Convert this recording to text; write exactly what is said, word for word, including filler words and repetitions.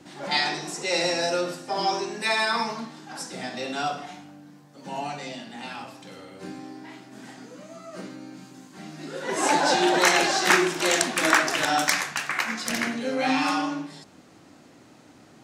And instead of falling down, I'm standing up the morning after. The situation's getting fucked up. Turned around.